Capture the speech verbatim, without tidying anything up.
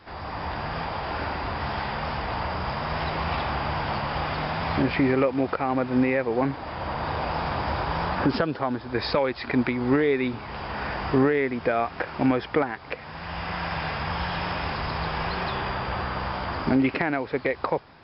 And she's a lot more calmer than the other one. And sometimes the sides can be really, really dark, almost black. And you can also get copper.